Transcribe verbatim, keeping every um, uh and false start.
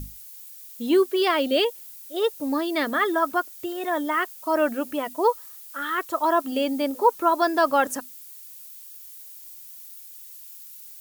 युपिआईले एक महिनामा लगभग तेह्र लाख करोड रुपियाँको आठ अरब लेनदेनको प्रबन्ध गर्छ।